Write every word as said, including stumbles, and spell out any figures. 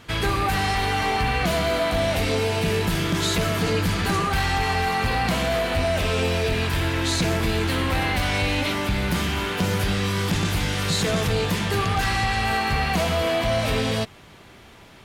Show me